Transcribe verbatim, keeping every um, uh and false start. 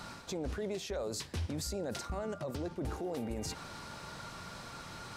Watching the previous shows, you've seen a ton of liquid cooling being